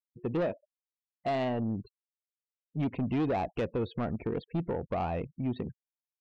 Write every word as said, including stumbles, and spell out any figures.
the diff. And you can do that, get those smart and curious people by using